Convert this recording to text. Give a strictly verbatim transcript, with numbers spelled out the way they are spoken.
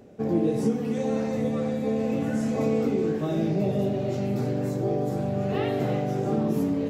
It's okay, my head.